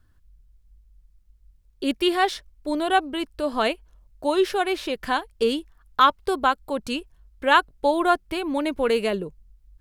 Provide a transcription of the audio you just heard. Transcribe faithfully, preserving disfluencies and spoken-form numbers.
ইতিহাস পুনরাবৃত্ত হয় কৈশোরে শেখা এই আপ্তবাক্যটি প্রাক্ প্রৌঢ়ত্বে মনে পড়ে গেল